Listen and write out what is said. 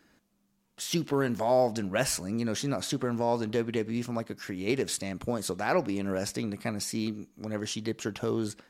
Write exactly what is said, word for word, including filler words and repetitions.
super involved in wrestling. You know, she's not super involved in W W E from like a creative standpoint. So that'll be interesting to kind of see whenever she dips her toes